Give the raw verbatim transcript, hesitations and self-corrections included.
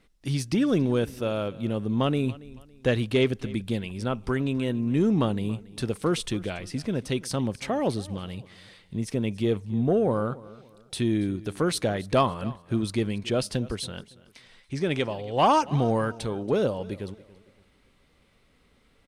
he's dealing with, uh, you know, the money that he gave at the beginning. He's not bringing in new money to the first two guys. He's going to take some of Charles's money, and he's going to give more to the first guy, Don, who was giving just ten percent. He's going to give a lot more to Will because